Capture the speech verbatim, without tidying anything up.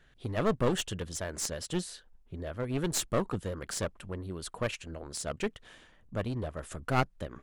He never boasted of his ancestors. He never even spoke of them except when he was questioned on the subject, but he never forgot them.